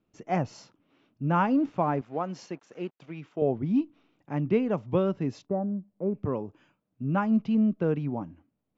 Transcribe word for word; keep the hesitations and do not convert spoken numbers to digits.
S nine five one six eight three four V, and date of birth is ten April nineteen thirty-one.